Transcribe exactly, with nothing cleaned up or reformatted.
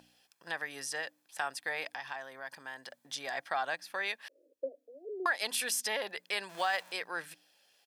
Never used it. Sounds great. I highly recommend G I products for you. More interested in what it reveals